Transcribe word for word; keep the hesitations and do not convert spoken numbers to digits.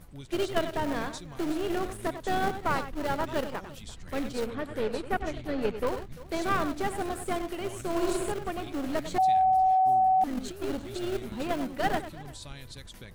विक्री करताना तुम्ही लोक सतत पाठपुरावा करता, पण जेव्हा सेवेचा प्रश्न येतो तेव्हा आमच्या समस्यांकडे सोयीस्करपणे दुर्लक्ष. तुमची वृत्ती भयंकर असते.